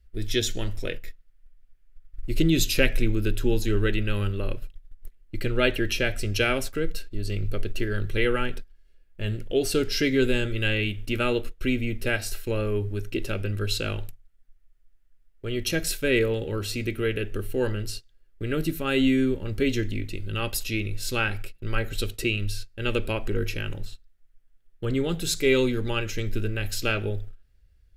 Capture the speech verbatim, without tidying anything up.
with just one click. You can use Checkly with the tools you already know and love. You can write your checks in JavaScript using Puppeteer and Playwright, and also trigger them in a develop preview test flow with GitHub and Vercel. When your checks fail or see degraded performance, we notify you on PagerDuty and OpsGenie, Slack, and Microsoft Teams, and other popular channels. When you want to scale your monitoring to the next level,